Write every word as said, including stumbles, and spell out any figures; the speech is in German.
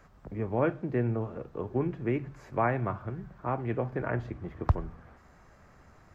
Wir wollten den Rundweg zwei machen, haben jedoch den Einstieg nicht gefunden.